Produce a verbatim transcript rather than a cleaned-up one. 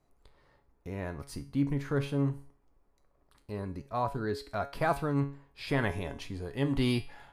And let's see, Deep Nutrition. And the author is uh, Catherine Shanahan. She's an M D